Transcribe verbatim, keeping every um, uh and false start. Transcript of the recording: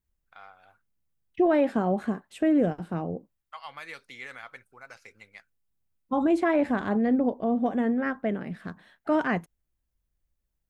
อ่าช่วยเขาค่ะช่วยเหลือเขาต้องเอาไม้เรียวตีได้ไหมครับเป็นครูนาฏศิลป์อย่างเงี้ยอ๋อไม่ใช่ค่ะอันนั้นโหโหนั้นมากไปหน่อยค่ะก็อาจ